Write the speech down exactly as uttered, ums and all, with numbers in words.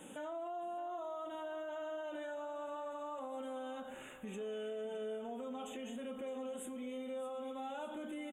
Léone, Léone, je m'en veux marcher, je sais le père le soulier, Léone, ma petite